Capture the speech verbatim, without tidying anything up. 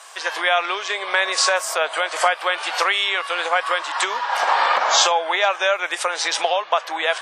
Is that we are losing many sets, uh, twenty-five twenty-three or twenty-five twenty-two. So we are there, the difference is small, but we have